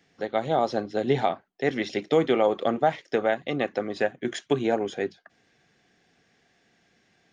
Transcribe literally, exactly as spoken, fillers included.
Ega hea asendada liha, tervislik toidulaud on vähktõve ennetamise üks põhialuseid.